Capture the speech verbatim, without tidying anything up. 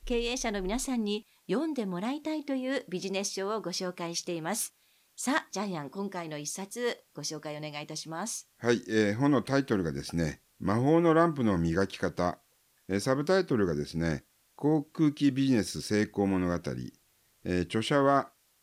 経営者の皆さんに読んでもらいたいというビジネス書をご紹介しています。さあ、ジャイアン、今回の一冊ご紹介お願いいたします。はい、えー、本のタイトルがですね、魔法のランプの磨き方。えー、サブタイトルがですね、航空機ビジネス成功物語。えー、著者は